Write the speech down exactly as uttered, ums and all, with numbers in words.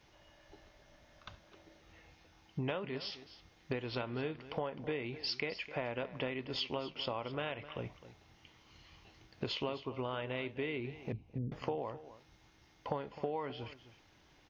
Notice that as I moved point B, Sketchpad updated the slopes automatically. The slope of line A B is zero point four. Point four is a